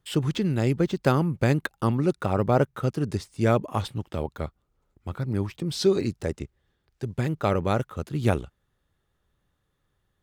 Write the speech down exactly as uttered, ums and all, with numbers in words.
صبحٲچِہ نَوِ بج تام بینک عملہ کارٕبارٕ خٲطرٕ دستیاب آسنُک توقع، مگر مےٚ وچھ تِم سٲری تَتہِ تہٕ بینک کارٕبارٕ خٲطرٕ یلہٕ۔